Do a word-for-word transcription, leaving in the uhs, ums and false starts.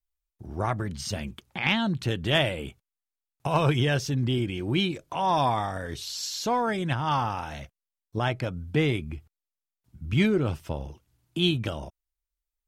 Robert Zink. And today, oh yes indeedy, we are soaring high like a big, beautiful eagle.